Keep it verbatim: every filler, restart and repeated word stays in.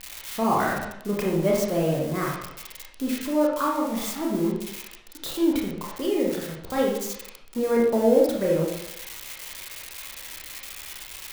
far, looking this way and that, before all of a sudden he came to a queer little place near an old rail.